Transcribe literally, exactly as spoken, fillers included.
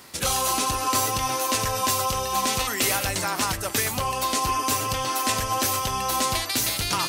Don't realize I have to pay more. Ah,